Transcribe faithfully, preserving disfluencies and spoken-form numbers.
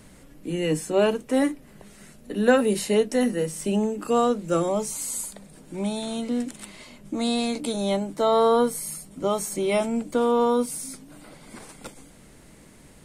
Y de suerte, los billetes de cinco, dos, mil, mil quinientos, doscientos,